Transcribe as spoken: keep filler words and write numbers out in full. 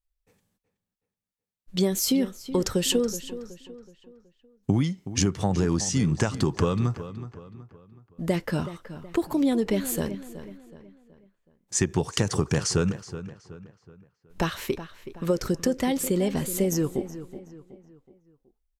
Bien sûr, autre chose. Oui, je prendrai aussi une tarte aux pommes. D'accord. Pour combien de personnes? C'est pour quatre personnes. Parfait. Votre total s'élève à seize euros.